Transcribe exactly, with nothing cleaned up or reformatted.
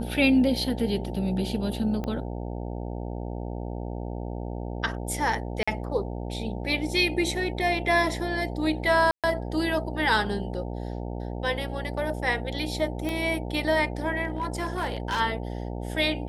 ফ্রেন্ডদের সাথে যেতে তুমি বেশি পছন্দ করো? আচ্ছা, দেখো, ট্রিপের যে বিষয়টা, এটা আসলে দুইটা দুই রকমের আনন্দ। মানে মনে করো, ফ্যামিলির সাথে গেলেও এক ধরনের মজা হয়, আর ফ্রেন্ড